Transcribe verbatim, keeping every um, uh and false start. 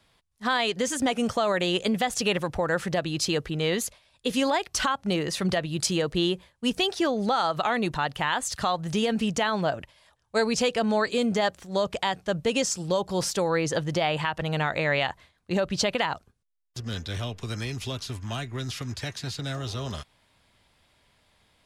Hi, this is Megan Cloherty, investigative reporter for W T O P News. If you like top news from W T O P, we think you'll love our new podcast called the D M V Download, where we take a more in-depth look at the biggest local stories of the day happening in our area. We hope you check it out. To help with an influx of migrants from Texas and Arizona.